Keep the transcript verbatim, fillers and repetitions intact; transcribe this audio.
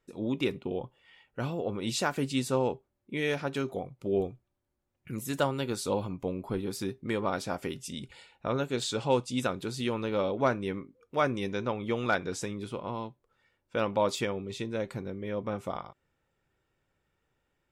五点多，然后我们一下飞机的时候，因为他就广播，你知道那个时候很崩溃，就是没有办法下飞机，然后那个时候机长就是用那个万年万年的那种慵懒的声音就说，哦，非常抱歉，我们现在可能没有办法